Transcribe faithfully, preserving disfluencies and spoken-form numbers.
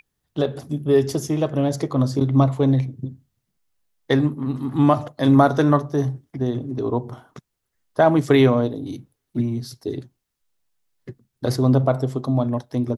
La- de hecho, sí, la primera vez que conocí el mar fue en el, el, ma- el mar del norte de, de Europa. Estaba muy frío, eh, y, y, este, la segunda parte fue como al norte de Inglaterra.